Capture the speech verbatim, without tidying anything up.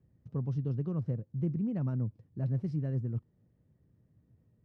propósitos de conocer de primera mano las necesidades de los